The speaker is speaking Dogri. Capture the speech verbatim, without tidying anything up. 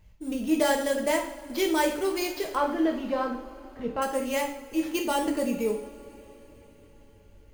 मिगी डर लगदा ऐ जे माइक्रोवेव च अग्ग लगी जाग। कृपा करियै इसगी बंद करी देओ।